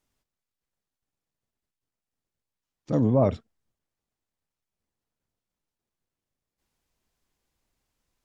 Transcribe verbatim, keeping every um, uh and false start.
Tabii var.